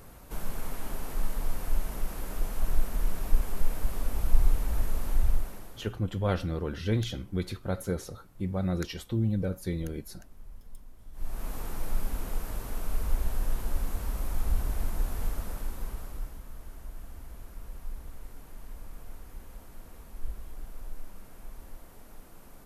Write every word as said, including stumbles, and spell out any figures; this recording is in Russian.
Подчеркнуть важную роль женщин в этих процессах, ибо она зачастую недооценивается.